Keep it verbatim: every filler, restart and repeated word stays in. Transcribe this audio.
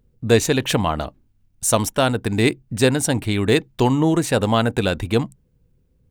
ദശലക്ഷമാണ്, സംസ്ഥാനത്തിന്റെ ജനസംഖ്യയുടെ തൊണ്ണൂറ് ശതമാനത്തിലധികം